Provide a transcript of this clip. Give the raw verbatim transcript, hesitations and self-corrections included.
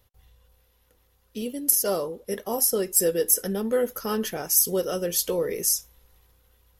Even so, it also exhibits a number of contrasts with other stories.